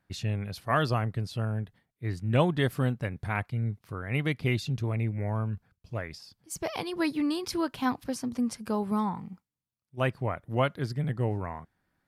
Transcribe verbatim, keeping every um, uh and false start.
As far as I'm concerned, is no different than packing for any vacation to any warm place. But anyway, you need to account for something to go wrong. Like what? What is going to go wrong?